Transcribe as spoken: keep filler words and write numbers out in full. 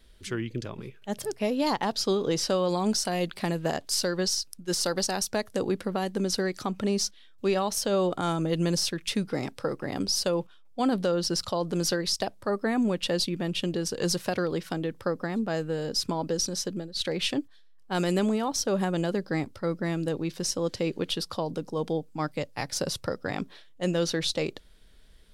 I'm sure you can tell me. That's okay. Yeah, absolutely. So alongside kind of that service, the service aspect that we provide the Missouri companies, we also um, administer two grant programs. So one of those is called the Missouri STEP program, which, as you mentioned, is, is a federally funded program by the Small Business Administration. Um, and then we also have another grant program that we facilitate, which is called the Global Market Access Program. And those are state